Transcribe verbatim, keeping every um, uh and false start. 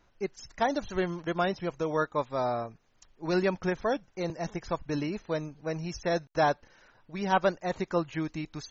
It's kind of rem- reminds me of the work of uh, William Clifford in Ethics of Belief when, when he said that we have an ethical duty to